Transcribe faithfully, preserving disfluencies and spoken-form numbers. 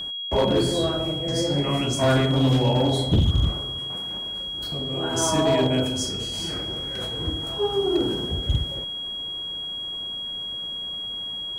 Well, this, this is known as the Gate of the Walls of the wow. city of Ephesus.